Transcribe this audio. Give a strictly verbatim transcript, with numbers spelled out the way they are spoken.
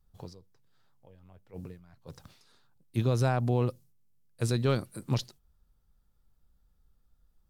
okozott olyan nagy problémákat. Igazából ez egy olyan, most